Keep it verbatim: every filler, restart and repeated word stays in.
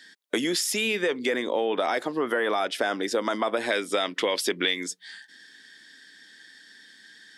you see them getting older. I come from a very large family. So my mother has um, twelve siblings.